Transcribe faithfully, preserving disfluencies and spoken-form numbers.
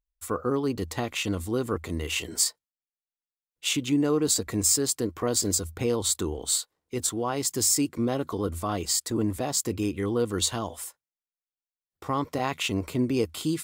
for early detection of liver conditions. Should you notice a consistent presence of pale stools, it's wise to seek medical advice to investigate your liver's health. Prompt action can be a key